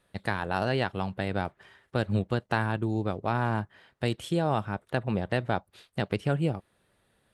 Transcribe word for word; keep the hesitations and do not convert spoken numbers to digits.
บรรยากาศ แล้วก็อยากลองไปแบบเปิดหูเปิดตาดูแบบว่าไปเที่ยวอะครับ แต่ผมอยากได้แบบ อยากไปเที่ยวที่แบบ